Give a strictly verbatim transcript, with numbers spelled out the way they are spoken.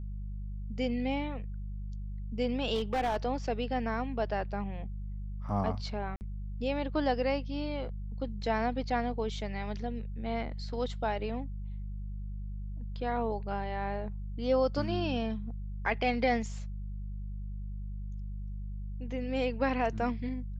दिन में दिन में एक बार आता हूँ, सभी का नाम बताता हूँ। हाँ। अच्छा, ये मेरे को लग रहा है कि कुछ जाना पहचाना क्वेश्चन है, मतलब मैं सोच पा रही हूँ क्या होगा यार। ये वो तो हम्म। नहीं, अटेंडेंस। दिन में एक बार आता हम्म, हूँ।